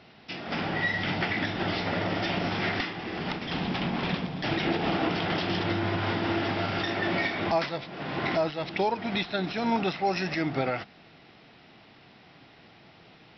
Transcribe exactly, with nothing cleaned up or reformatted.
А за, а за второто дистанционно да сложа джъмпера.